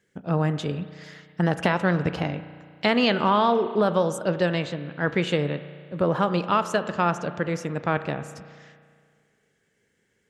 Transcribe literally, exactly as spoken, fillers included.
O N G. And that's Catherine with a K. Any and all levels of donation are appreciated. It will help me offset the cost of producing the podcast.